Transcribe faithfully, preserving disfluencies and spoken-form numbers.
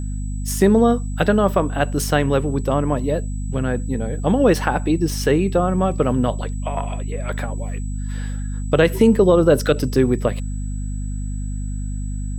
Similar. I don't know if I'm at the same level with Dynamite yet. When I, you know, I'm always happy to see Dynamite, but I'm not like, oh yeah, I can't wait. But I think a lot of that's got to do with like